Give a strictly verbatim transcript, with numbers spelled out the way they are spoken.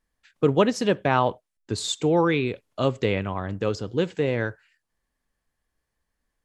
But what is it about the story of Dayanar and those that live there